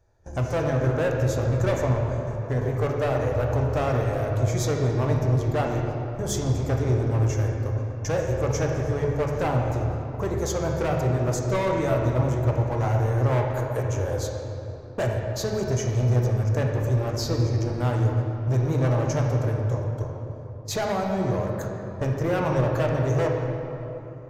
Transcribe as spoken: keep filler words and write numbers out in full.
Antonio Berbertis al microfono per ricordare e raccontare a chi ci segue i momenti musicali più significativi del Novecento, cioè i concerti più importanti, quelli che sono entrati nella storia della musica popolare, rock e jazz. Bene, seguiteci indietro nel tempo fino al sedici gennaio del millenovecentotrentotto. Siamo a New York, entriamo nella Carnegie Hall